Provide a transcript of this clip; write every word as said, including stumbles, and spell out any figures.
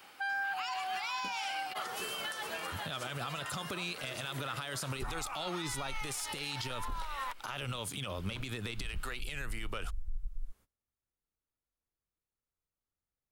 I mean, I'm in a company and I'm going to hire somebody. There's always like this stage of, I don't know if, you know, maybe they did a great interview, but